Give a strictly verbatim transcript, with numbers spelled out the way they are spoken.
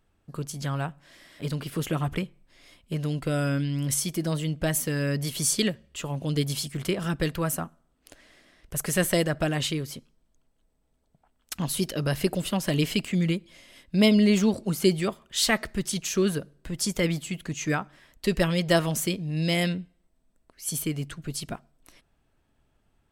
quotidien-là. Et donc, il faut se le rappeler. Et donc, euh, si tu es dans une passe euh, difficile, tu rencontres des difficultés, rappelle-toi ça. Parce que ça, ça aide à pas lâcher aussi. Ensuite, euh, bah, fais confiance à l'effet cumulé. Même les jours où c'est dur, chaque petite chose, petite habitude que tu as, te permet d'avancer, même si c'est des tout petits pas.